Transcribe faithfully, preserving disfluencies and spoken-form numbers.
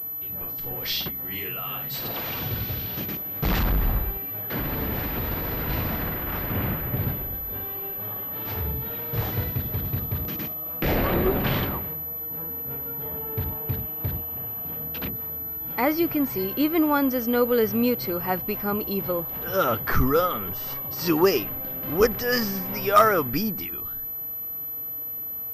And before she realized... As you can see, even ones as noble as Mewtwo have become evil. Ugh, crumbs. So wait, what does the R O B do?